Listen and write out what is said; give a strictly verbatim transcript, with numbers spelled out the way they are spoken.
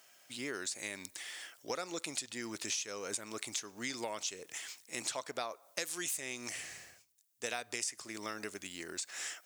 years. And what I'm looking to do with this show is I'm looking to relaunch it and talk about everything that I basically learned over the years,